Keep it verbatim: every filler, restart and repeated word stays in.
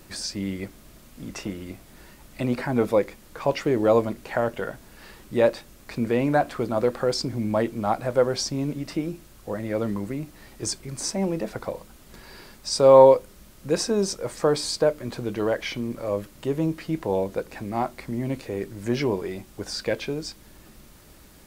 you see E T, any kind of like culturally relevant character, yet conveying that to another person who might not have ever seen E T or any other movie is insanely difficult. So this is a first step into the direction of giving people that cannot communicate visually with sketches